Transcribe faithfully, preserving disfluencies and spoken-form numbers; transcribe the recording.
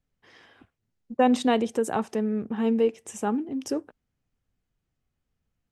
Dann schneide ich das auf dem Heimweg zusammen im Zug.